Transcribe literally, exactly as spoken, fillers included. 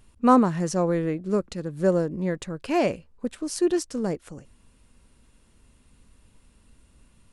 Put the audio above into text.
Mama has already looked at a villa near Torquay, which will suit us delightfully.